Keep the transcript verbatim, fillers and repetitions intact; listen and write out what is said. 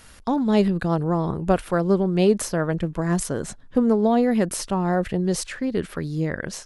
All might have gone wrong but for a little maidservant of Brass's, whom the lawyer had starved and mistreated for years.